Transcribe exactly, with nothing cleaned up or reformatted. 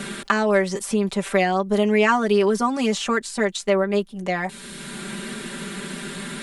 Hours it seemed to Frale, but in reality it was only a short search they were making there.